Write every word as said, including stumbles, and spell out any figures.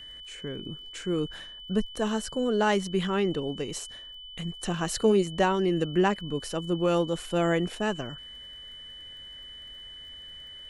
True, true. But Tarascon lies behind all this, and Tarascon is down in the black books of the world of fur and feather.